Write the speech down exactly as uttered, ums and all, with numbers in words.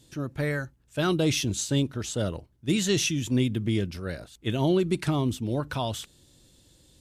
repair, foundations sink or settle. These issues need to be addressed. It only becomes more costly